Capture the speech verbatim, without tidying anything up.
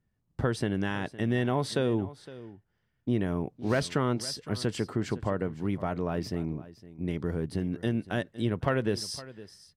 person in that. And then also, you know, restaurants are such a crucial part of revitalizing neighborhoods. And, and uh, you know, part of this